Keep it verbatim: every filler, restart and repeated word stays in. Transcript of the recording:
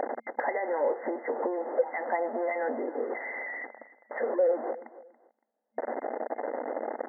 からの推測みたいな感じなので、それ